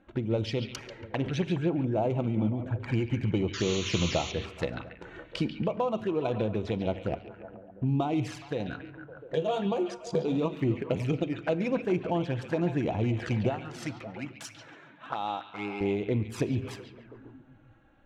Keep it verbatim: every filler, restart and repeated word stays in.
בגלל שאני חושב שזה אולי המיומנות הקריטית ביותר שנוגעת לסצנה. כי בואו נתחיל אולי באיזושהי אמירה קצרה. מהי סצנה? ערן, מהי סצנה? יופי. אז אני רוצה לטעון שהסצנה זה היחידה הסיפורית האמצעית